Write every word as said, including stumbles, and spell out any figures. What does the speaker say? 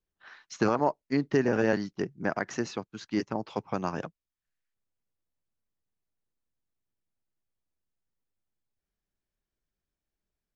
C'était vraiment une télé-réalité, mais axée sur tout ce qui était entrepreneuriat.